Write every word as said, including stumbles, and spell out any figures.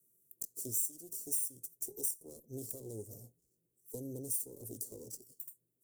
He ceded his seat to Iskra Mihailova, then Minister of Ecology.